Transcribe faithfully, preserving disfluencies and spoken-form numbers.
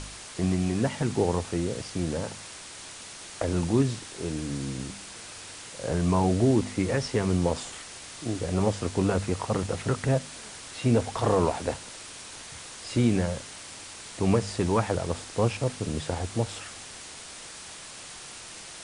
إن من الناحية الجغرافية سيناء الجزء الموجود في آسيا من مصر، يعني مصر كلها في قارة أفريقيا، سيناء في قارة لوحدها. سيناء تمثل واحد على ستاشر من مساحة مصر.